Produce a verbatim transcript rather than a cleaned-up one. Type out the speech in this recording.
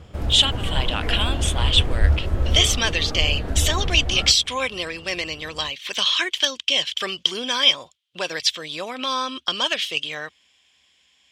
Shopify.com slash work. This Mother's Day, celebrate the extraordinary women in your life with a heartfelt gift from Blue Nile. Whether it's for your mom, a mother figure,